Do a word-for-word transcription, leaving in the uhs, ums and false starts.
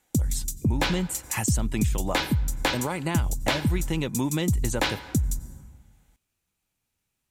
Movement has something she'll love. And right now, everything at Movement is up to